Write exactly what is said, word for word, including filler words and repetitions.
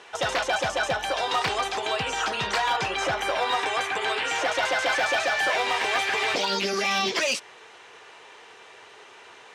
Shout shout shout shout shout to all my boss boys, we rowdy. Shout to all my boss boys, shout shout shout shout shout to all my boss boys. Bang your ass.